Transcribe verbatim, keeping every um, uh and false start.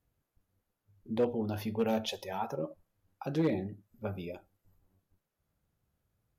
Dopo una figuraccia a teatro, Adrienne va via.